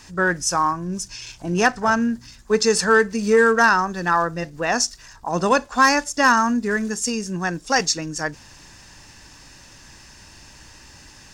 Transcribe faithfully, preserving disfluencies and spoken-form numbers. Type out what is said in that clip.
bird songs, and yet one which is heard the year round in our Midwest, although it quiets down during the season when fledglings are